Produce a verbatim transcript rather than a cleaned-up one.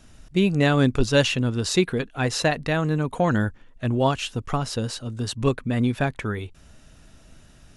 Being now in possession of the secret, I sat down in a corner and watched the process of this book manufactory.